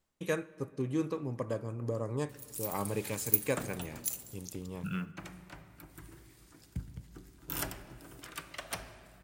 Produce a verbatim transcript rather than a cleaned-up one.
ini kan tertuju untuk memperdagangkan barangnya ke Amerika Serikat kan ya intinya. Hmm.